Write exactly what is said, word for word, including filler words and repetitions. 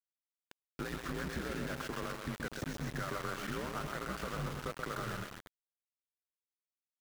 La influència del llac sobre l'activitat sísmica a la regió encara no s'ha demostrat clarament.